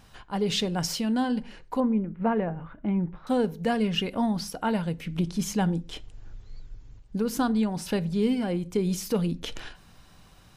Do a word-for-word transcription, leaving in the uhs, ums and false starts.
à l'échelle nationale comme une valeur et une preuve d'allégeance à la République islamique. Le samedi onze février a été historique.